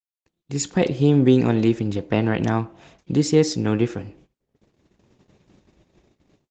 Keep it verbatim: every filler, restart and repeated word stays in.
Despite him being on leave in Japan right now, this year's no different.